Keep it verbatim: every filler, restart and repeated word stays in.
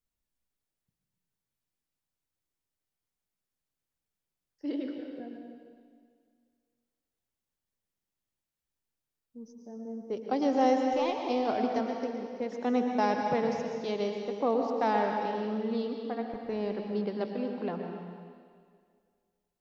Sí, justa- justamente. Oye, ¿sabes qué? Eh, ahorita me tengo que desconectar, pero si quieres te puedo buscar eh, un link para que te mires la película.